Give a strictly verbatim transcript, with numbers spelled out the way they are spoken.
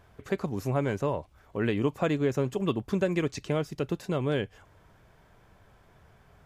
에프에이컵 우승하면서 원래 유로파리그에서는 조금 더 높은 단계로 직행할 수 있던 토트넘을